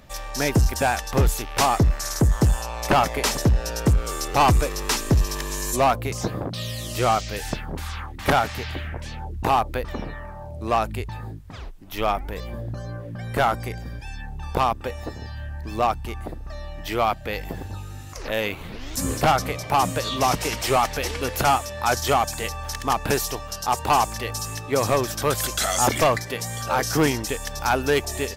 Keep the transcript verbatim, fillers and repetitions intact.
Make that pussy pop. Cock it. Pop it. Lock it. Drop it. Cock it. Pop it. Lock it. Drop it. Cock it. Pop it. Lock it. Drop it. Hey. Cock it. Pop it. Lock it. Drop it. The top. I dropped it. My pistol. I popped it. Your hoe's pussy. I fucked it. I creamed it. I licked it.